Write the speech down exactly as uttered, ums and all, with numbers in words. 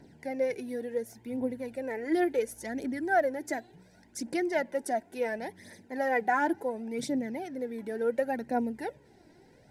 ചക്കൻ്റെ ഈ ഒരു റെസിപ്പിയും കൂടി കഴിക്കാൻ നല്ലൊരു ടേസ്റ്റാണ്. ഇതെന്ന് പറയുന്നത് ച ചിക്കൻ ചേർത്ത ചക്കയാണ്. നല്ല ഡാർക്ക് കോമ്പിനേഷനാണ്. ഇതിൻ്റെ വീഡിയോയിലോട്ട് കിടക്കാം നമുക്ക്.